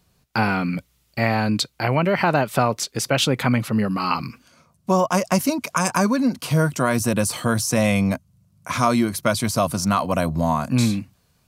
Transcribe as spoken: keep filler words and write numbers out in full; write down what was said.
Um, and I wonder how that felt, especially coming from your mom. Well, I, I think I, I wouldn't characterize it as her saying, how you express yourself is not what I want. Mm.